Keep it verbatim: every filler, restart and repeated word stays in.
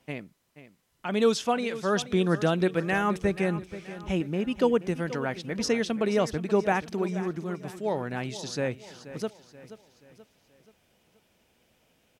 I mean, it was funny at first being redundant, but now I'm thinking, hey, maybe go a different direction. Maybe say you're somebody else. Maybe go back to the way you were doing it before, where now you used to say, what's up?